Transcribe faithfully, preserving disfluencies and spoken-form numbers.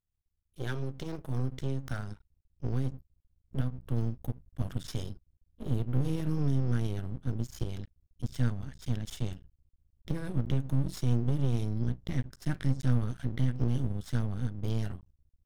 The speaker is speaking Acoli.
Yamo otin kono tye ka ngwec dok tung poto ceng idwero me mairo abicel i cawa acel acel tyaka odiko ceng me ryeny matek cake cawa adek me o cawa abiro.